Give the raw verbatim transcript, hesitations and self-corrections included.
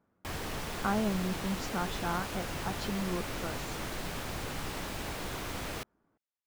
I am meeting Sasha at Tah Ching Road first.